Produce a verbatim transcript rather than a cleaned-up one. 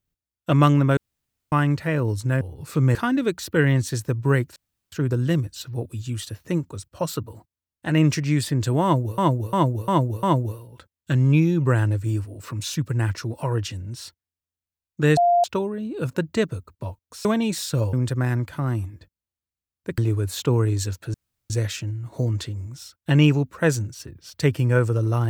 Among the most terrifying tales known for me kind of experiences that break through the limits of what we used to think was possible and introduce into our world, our world, our world, our world, our world a new brand of evil from supernatural origins. There's the story of the Dybbuk box, to any soul known to mankind. The clear with stories of possession, hauntings, and evil presences taking over the lives